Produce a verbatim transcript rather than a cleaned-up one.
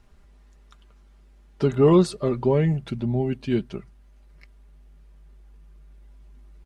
The girls are going to the movie theatre.